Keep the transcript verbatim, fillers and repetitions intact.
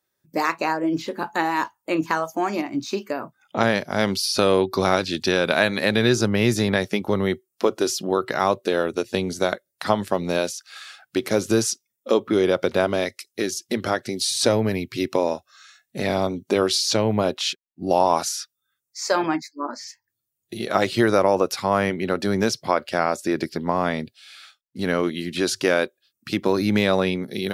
back out in Chicago, uh, in California, in Chico. I, I'm so glad you did. And, and it is amazing, I think, when we put this work out there, the things that come from this, because this opioid epidemic is impacting so many people and there's so much loss. So much loss. I hear that all the time, you know, doing this podcast, The Addicted Mind, you know, you just get people emailing, you know,